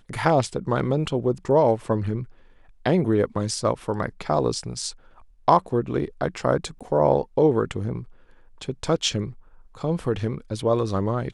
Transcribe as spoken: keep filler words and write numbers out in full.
aghast at my mental withdrawal from him, angry at myself for my callousness. Awkwardly, I tried to crawl over to him, to touch him, comfort him as well as I might.